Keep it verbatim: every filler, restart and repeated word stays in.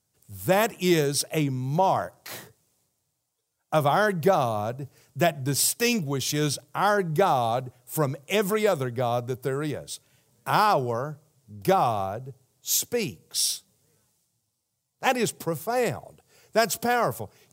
That is a mark of our God that distinguishes our God from every other God that there is. Our God speaks. That is profound. That's powerful.